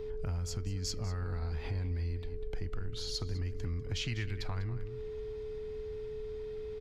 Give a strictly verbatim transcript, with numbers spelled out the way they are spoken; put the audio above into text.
Uh, so these are uh, handmade papers, so they make them a sheet at a time.